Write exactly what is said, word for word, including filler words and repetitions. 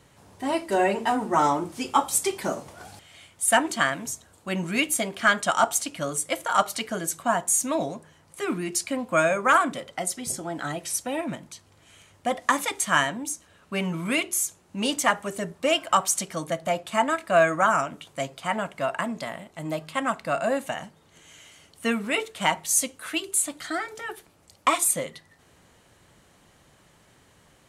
They're going around the obstacle. Sometimes, when roots encounter obstacles, if the obstacle is quite small, the roots can grow around it, as we saw in our experiment. But other times, when roots meet up with a big obstacle that they cannot go around, they cannot go under, and they cannot go over, the root cap secretes a kind of acid.